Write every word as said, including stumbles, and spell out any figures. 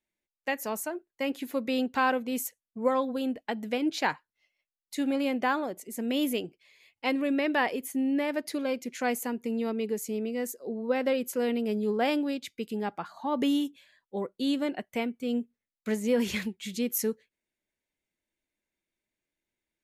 That's awesome. Thank you for being part of this whirlwind adventure. Two million downloads is amazing. And remember, it's never too late to try something new, amigos y amigas, whether it's learning a new language, picking up a hobby, or even attempting Brazilian Jiu-Jitsu.